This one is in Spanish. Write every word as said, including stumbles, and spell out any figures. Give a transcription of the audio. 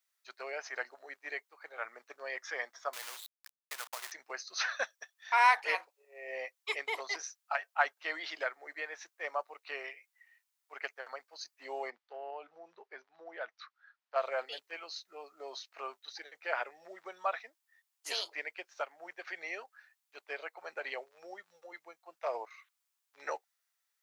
yo te voy a decir algo muy directo, generalmente no hay excedentes a menos que no pagues impuestos. Ah, claro. eh, entonces hay, hay que vigilar muy bien ese tema porque, porque el tema impositivo en todo el mundo es muy alto. O sea, realmente los, los, los productos tienen que dejar un muy buen margen y sí. Eso tiene que estar muy definido. Yo te recomendaría un muy, muy buen contador. No